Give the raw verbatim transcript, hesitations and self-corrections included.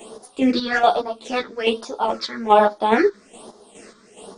studio, and I can't wait to alter more of them.